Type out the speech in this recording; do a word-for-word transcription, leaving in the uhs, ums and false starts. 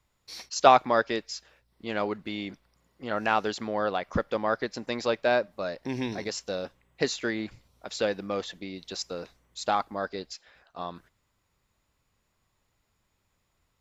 Stock markets, you know, would be, you know, now there's more like crypto markets and things like that, but Hmm. I guess the history I've studied the most would be just the stock markets. Um,